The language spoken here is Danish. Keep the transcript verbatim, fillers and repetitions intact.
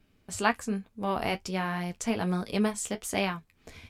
slagsen, hvor at jeg taler med Emma Slepsager.